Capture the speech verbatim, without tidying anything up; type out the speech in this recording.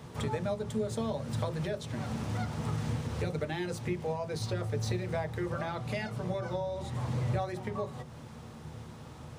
See, they mailed it to us all. It's called the Jetstream. You know, the Bananas people, all this stuff, it's hitting Vancouver now. Ken from Wood Holes, you know, all these people.